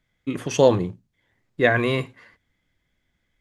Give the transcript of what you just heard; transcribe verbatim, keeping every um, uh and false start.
الفصامي. يعني ايه؟